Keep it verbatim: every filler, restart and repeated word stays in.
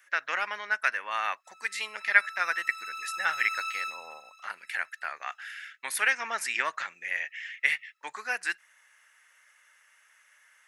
たドラマの中では黒人のキャラクターが出てくるんですね。アフリカ系のあのキャラクターが。もうそれがまず違和感で、え僕がずっ